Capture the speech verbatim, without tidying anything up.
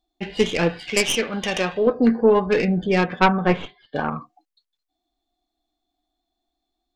stellt sich als Fläche unter der roten Kurve im Diagramm rechts dar.